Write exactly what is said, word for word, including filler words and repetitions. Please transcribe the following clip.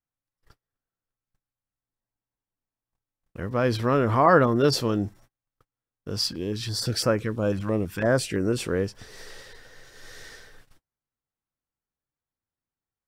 Everybody's running hard on this one. This, it just looks like everybody's running faster in this race.